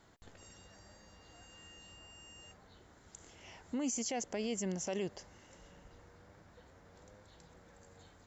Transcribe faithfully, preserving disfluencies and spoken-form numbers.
мы сейчас поедем на салют